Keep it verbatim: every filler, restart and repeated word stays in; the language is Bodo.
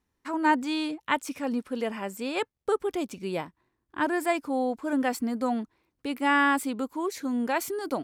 गिथावना दि आथिखालनि फोलेरहा जेबो फोथायथि गैया आरो जायखौ फोरोंगासिनो दं बे गासैबोखौ सोंगासिनो दं।